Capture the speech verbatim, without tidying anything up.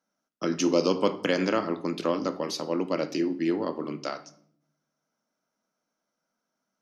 El jugador pot prendre el control de qualsevol operatiu viu a voluntat.